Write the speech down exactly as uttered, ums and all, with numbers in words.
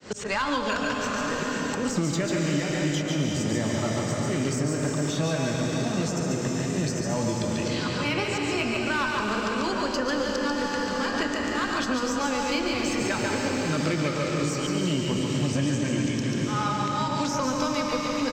Серіалу Звичайно, я відчуваю серіал шаленої популярності і підтримності аудиторії. Уявіть собі, як раптом в РТУ почали витрати предмети також на основі фільмів і серіалів. Наприклад, хімії по залізній людині. Курс анатомії по